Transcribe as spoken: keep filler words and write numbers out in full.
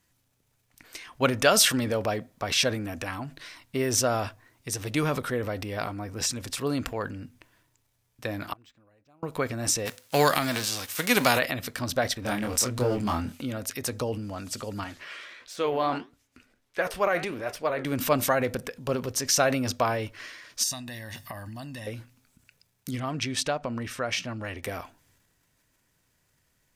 What it does for me, though, by by shutting that down is uh, is if I do have a creative idea, I'm like, listen, if it's really important, then I'm just going to write it down real quick and that's it. Or I'm going to just like forget about it, and if it comes back to me, then I know it's a gold mine. You know, it's it's a golden one. It's a gold mine. So um, that's what I do. That's what I do in Fun Friday. But th- but what's exciting is by Sunday or, or Monday, you know, I'm juiced up, I'm refreshed, and I'm ready to go.